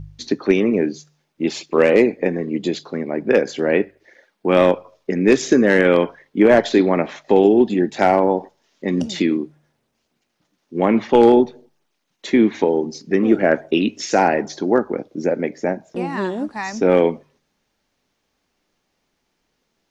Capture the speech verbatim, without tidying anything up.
to cleaning is you spray and then you just clean like this, right? Well, in this scenario, you actually want to fold your towel into one fold, two folds, then you have eight sides to work with. Does that make sense? Yeah, okay. So